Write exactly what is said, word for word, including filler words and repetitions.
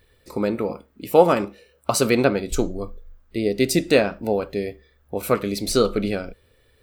kommandoer i forvejen, og så venter man i to uger. Det, det er tit der, hvor, at, hvor folk der ligesom sidder på de her